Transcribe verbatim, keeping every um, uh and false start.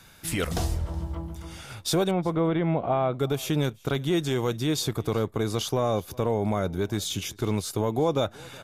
Эфир. Сегодня мы поговорим о годовщине трагедии в Одессе, которая произошла второго мая две тысячи четырнадцатого года.